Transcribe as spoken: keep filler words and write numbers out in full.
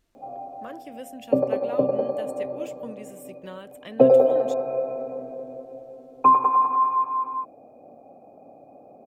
Manche Wissenschaftler glauben, dass der Ursprung dieses Signals ein Neutronenstern